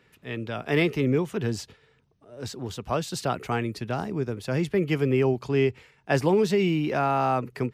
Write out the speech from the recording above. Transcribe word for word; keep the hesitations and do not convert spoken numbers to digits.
And uh, and Anthony Milford has uh, was supposed to start training today with him. So he's been given the all clear. As long as he um, com-